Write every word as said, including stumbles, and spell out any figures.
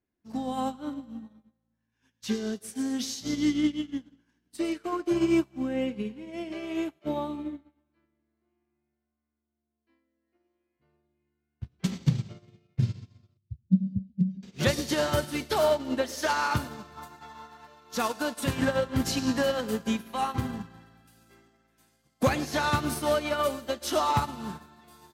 光芒，这次是最后的辉煌。忍着最痛的伤，找个最冷清的地方，关上所有的窗。